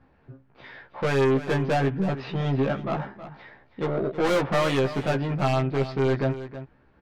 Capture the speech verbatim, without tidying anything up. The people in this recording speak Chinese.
会跟家里比较亲一点吧。我我有朋友也是，他经常就是跟